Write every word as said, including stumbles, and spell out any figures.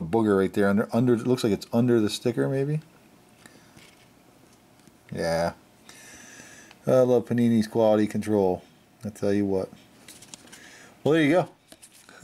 booger right there under under it looks like it's under the sticker maybe. Yeah, I love Panini's quality control, I tell you what. Well, there you go.